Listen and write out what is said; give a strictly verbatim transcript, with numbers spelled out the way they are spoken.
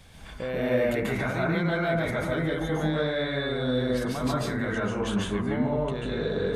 Ε, και, και καθαρή εμένα, ναι, καθαρή γιατί έχουμε στο μάτι συνεργαζόμαστε στο Δήμο και